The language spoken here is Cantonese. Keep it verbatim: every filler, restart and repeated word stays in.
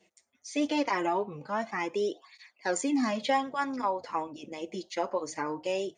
司機大佬唔該快啲，頭先喺將軍澳唐賢里跌咗部手機